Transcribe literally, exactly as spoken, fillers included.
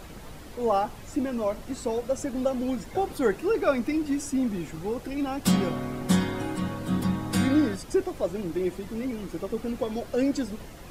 Lá, Si menor e Sol da segunda música. Pô, professor, que legal, entendi sim, bicho. Vou treinar aqui, ó. Vinícius, o que você tá fazendo não tem efeito nenhum. Você tá tocando com a mão antes do...